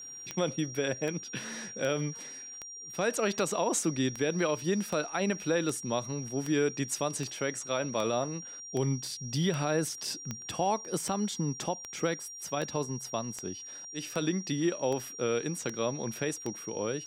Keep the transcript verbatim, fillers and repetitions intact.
Money Band. Ähm, falls euch das auch so geht, werden wir auf jeden Fall eine Playlist machen, wo wir die zwanzig Tracks reinballern. Und die heißt Talk Assumption Top Tracks zwanzig zwanzig. Ich verlinke die auf äh, Instagram und Facebook für euch.